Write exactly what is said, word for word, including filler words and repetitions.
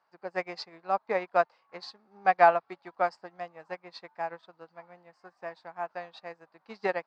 az egészségügy lapjaikat, és megállapítjuk azt, hogy mennyi az egészségkárosodott, meg mennyi a szociálisan hátrányos helyzetű kisgyerek,